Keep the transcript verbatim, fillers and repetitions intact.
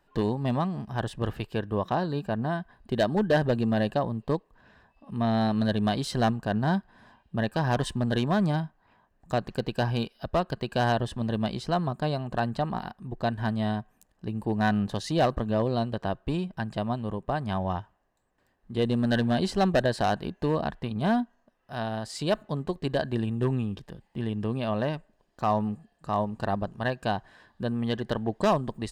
itu memang harus berpikir dua kali, karena tidak mudah bagi mereka untuk menerima Islam, karena mereka harus menerimanya. Ketika apa ketika harus menerima Islam, maka yang terancam bukan hanya lingkungan sosial pergaulan, tetapi ancaman berupa nyawa. Jadi menerima Islam pada saat itu artinya uh, siap untuk tidak dilindungi gitu, dilindungi oleh kaum kaum kerabat mereka, dan menjadi terbuka untuk